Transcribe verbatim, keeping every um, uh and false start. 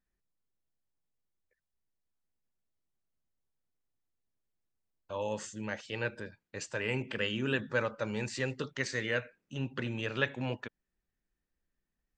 Uf, imagínate, estaría increíble, pero también siento que sería imprimirle como que